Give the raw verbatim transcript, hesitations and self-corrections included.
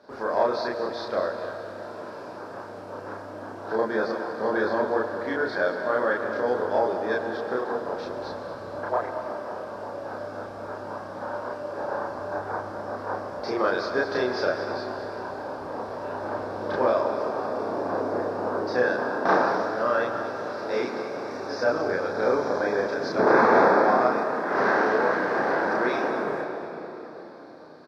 For auto-sequence start. Columbia's, Columbia's onboard computers have primary control of all the vehicle's critical functions. T-minus fifteen seconds. twelve. ten. nine. eight. seven. We have a go for main engine start. five.